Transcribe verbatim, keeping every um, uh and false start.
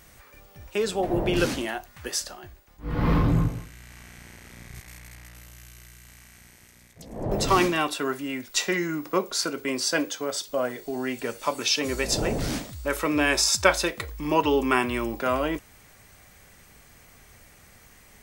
Here's what we'll be looking at this time. Time now to review two books that have been sent to us by Auriga Publishing of Italy. They're from their Static Model Manual Guide.